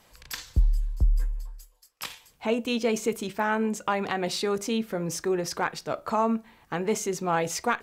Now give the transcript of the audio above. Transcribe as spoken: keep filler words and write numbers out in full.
Hey D J City fans, I'm Emma Shorty from school of scratch dot com, and this is my Scratch